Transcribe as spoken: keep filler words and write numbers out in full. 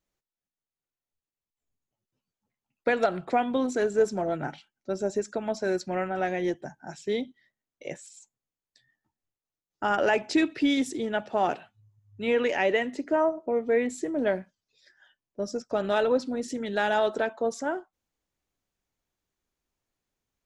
Perdón, crumbles es desmoronar. Entonces, así es como se desmorona la galleta. Así es. Uh, like two peas in a pod. Nearly identical or very similar. Entonces, cuando algo es muy similar a otra cosa,